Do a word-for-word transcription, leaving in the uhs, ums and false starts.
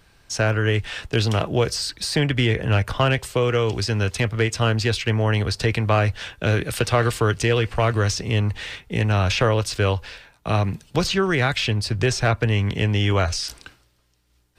Saturday. There's an, what's soon to be an iconic photo. It was in the Tampa Bay Times yesterday morning. It was taken by a, a photographer at Daily Progress in, in uh, Charlottesville. Um, what's your reaction to this happening in the U S?